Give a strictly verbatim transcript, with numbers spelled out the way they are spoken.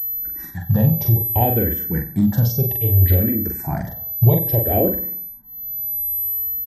Then two others were interested in joining the fight. What dropped out?